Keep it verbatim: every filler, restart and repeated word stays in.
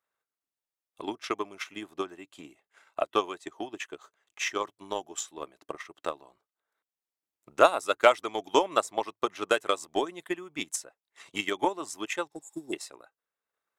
«Лучше бы мы шли вдоль реки, а то в этих удочках черт ногу сломит», — прошептал он. «Да, за каждым углом нас может поджидать разбойник или убийца». Ее голос звучал почти весело.